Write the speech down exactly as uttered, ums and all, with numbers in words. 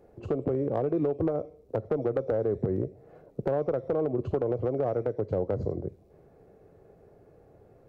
ముడుచుకొని పోయి ఆల్రెడీ లోపల రక్తం గడ్డ తయారైపోయి తర్వాత రక్తనాళాలు ముడుచుకోవడం వల్ల సడన్గా హార్ట్ అటాక్ వచ్చే అవకాశం ఉంది.